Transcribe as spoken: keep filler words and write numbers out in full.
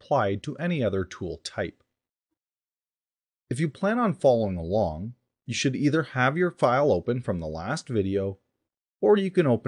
applied to any other tool type. If you plan on following along, you should either have your file open from the last video, or you can open